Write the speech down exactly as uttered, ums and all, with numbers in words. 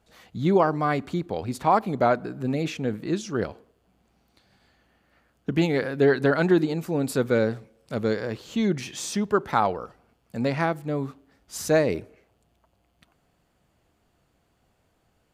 You are my people. He's talking about the nation of Israel. They're being a, they're they're under the influence of a of a, a huge superpower, and they have no say.